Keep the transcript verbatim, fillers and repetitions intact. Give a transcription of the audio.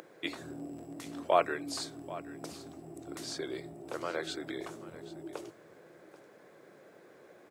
quadrants, quadrants of the city. There might actually be, might actually be.